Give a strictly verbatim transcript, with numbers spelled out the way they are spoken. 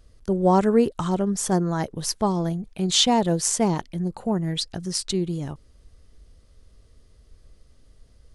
The watery autumn sunlight was falling, and shadows sat in the corners of the studio.